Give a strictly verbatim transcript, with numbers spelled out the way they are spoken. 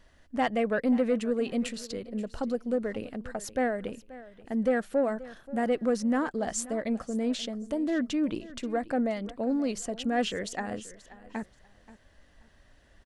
that they were individually interested in the public liberty and prosperity, and therefore that it was not less their inclination than their duty to recommend only such measures as,